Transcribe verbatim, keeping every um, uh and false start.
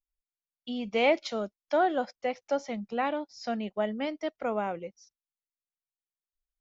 Y, de hecho, todos los textos en claro son igualmente probables.